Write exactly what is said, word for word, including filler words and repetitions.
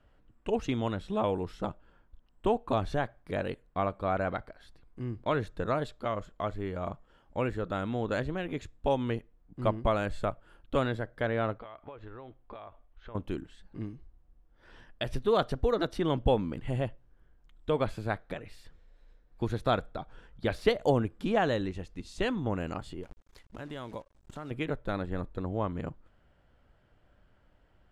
tosi monessa laulussa toka säkkäri alkaa räväkästi. Mm. Oli sitten raiskausasiaa, olisi jotain muuta. Esimerkiksi Pommi-kappaleessa mm. toinen säkkäri alkaa, voisi runkkaa, se on tylsä. Mm. Että sä tuot, sä pudotat silloin pommin, hehe, tokassa säkkärissä, kun se starttaa. Ja se on kielellisesti semmonen asia. Mä en tiedä, onko Sanni kirjoittajana siihen ottanut huomioon.